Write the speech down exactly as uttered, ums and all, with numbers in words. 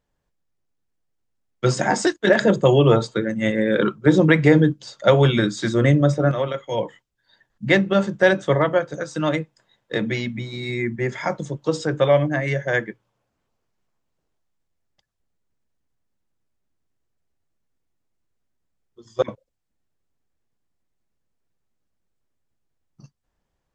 بس حسيت في الاخر طولوا يا اسطى يعني. بريزون بريك جامد اول سيزونين مثلا اقول لك حوار. جيت بقى في التالت في الرابع تحس ان هو ايه، بي بي بيفحطوا في القصه يطلعوا منها اي حاجه. بالظبط.